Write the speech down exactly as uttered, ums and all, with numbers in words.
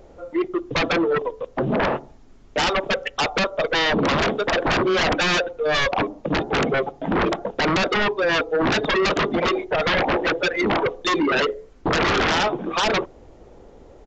वीज उत्पादन होत होतं. त्या लोकांनी आता महाराष्ट्र सरकारने आता त्यांना जो कोणत्या सोडला तो दिलेली जागा त्याचा रेट बसलेली आहे. हा